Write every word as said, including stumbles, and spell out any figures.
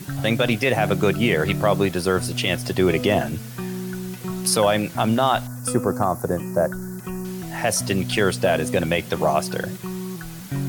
thing, but he did have a good year. He probably deserves a chance to do it again. So I'm I'm not super confident that Heston Kjerstad is going to make the roster.